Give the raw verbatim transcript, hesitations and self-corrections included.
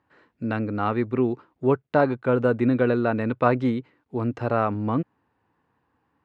ನಂಗ್ ನಾವಿಬ್ರೂ ಒಟ್ಟಾಗ್ ಕಳ್ದ ದಿನಗಳೆಲ್ಲ ನೆನ್ಪಾಗಿ ಒಂಥರ ಮಂಕ್